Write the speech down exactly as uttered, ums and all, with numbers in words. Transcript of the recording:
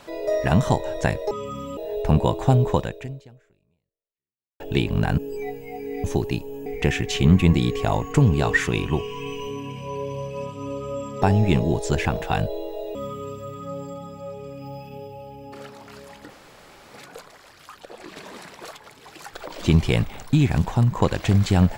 然后再通过宽阔的真江水面岭南腹地，这是秦军的一条重要水路，搬运物资上船。今天依然宽阔的真江